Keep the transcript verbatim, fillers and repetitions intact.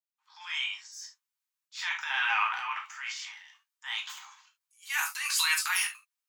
Please. Check that out. I would appreciate it. Thank you. Yeah, thanks, Lance. I had